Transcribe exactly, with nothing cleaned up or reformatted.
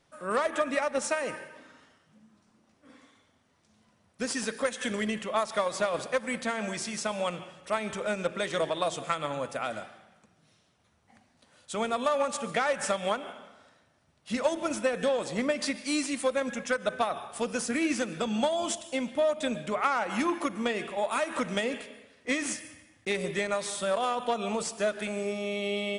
right on the other side. This is a question we need to ask ourselves every time we see someone trying to earn the pleasure of Allah subhanahu wa ta'ala. So when Allah wants to guide someone, He opens their doors. He makes it easy for them to tread the path. For this reason, the most important dua you could make or I could make is اهدنا الصراط المستقيم.